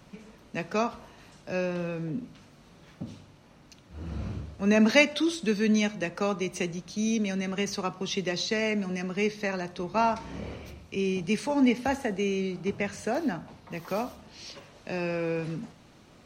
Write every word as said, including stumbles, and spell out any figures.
D'accord ? euh, On aimerait tous devenir, d'accord, des tzadikim, et on aimerait se rapprocher d'Hachem, et on aimerait faire la Torah. Et des fois, on est face à des, des personnes, d'accord, euh,